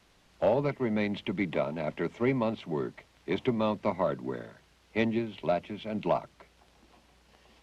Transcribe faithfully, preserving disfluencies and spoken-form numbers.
All that remains to be done after three months' work is to mount the hardware, hinges, latches, and lock.